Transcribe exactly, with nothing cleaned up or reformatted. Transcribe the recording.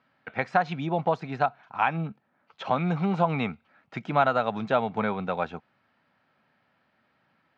백사십이 번 버스기사 안전흥성님 듣기만 하다가 문자 한번 보내본다고 하셨고